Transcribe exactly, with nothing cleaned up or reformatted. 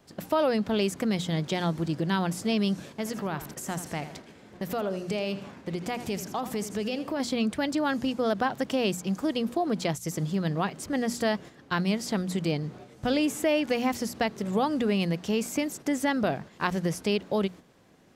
following Police Commissioner General Budi Gunawan's naming as a graft suspect. The following day, the detective's office began questioning twenty-one people about the case, including former Justice and Human Rights Minister Amir Syamsuddin. Police say they have suspected wrongdoing in the case since December, after the state audit